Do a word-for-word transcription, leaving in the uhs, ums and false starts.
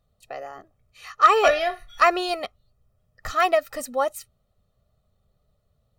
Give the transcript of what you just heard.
by that. I, Are you? I mean, kind of, because what's